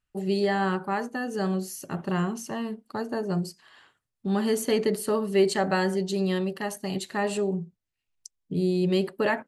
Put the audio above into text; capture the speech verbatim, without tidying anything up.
Vi há quase dez anos atrás, é, quase dez anos, uma receita de sorvete à base de inhame e castanha de caju. E meio que por